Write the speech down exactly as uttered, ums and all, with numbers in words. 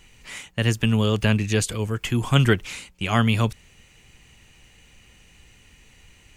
That has been whittled down to just over two hundred. The Army hopes